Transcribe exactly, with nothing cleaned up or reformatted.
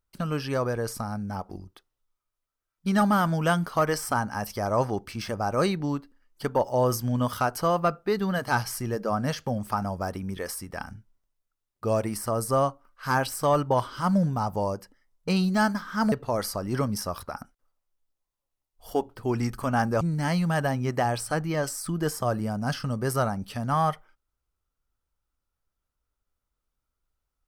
تکنولوژیا برسن نبود. اینا معمولاً کار صنعتگرا و پیشورایی بود که با آزمون و خطا و بدون تحصیل دانش به اون فناوری می رسیدن. گاری سازا هر سال با همون مواد عیناً همون پارسالی رو می ساختن. خب تولید کننده نیومدن یه درصدی از سود سالیانه‌شون رو بذارن کنار